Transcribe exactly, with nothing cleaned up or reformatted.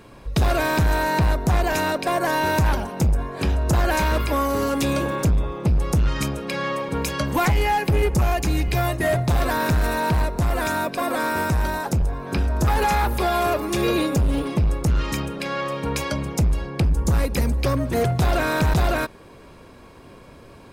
Para, para, para, para for me. Why everybody can they para, para, para, para for me? Why them come they para?